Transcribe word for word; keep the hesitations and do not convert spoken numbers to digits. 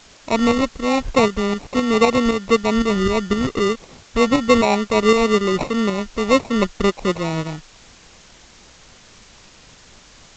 अब मुझे प्रूव कर दूँ इसकी मिरर इमेज जो बन रही है बी ए वो भी बिलोंग कर रही है रिलेशन में, तो वो सिमेट्रिक हो जाएगा।